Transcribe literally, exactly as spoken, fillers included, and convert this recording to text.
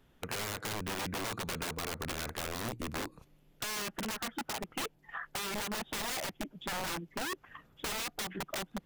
Perkenalkan diri dulu kepada para pendengar kami, Ibu. Uh, terima kasih Pak Riki. Uh, nama saya Eki Pujawanti. Saya Public Officer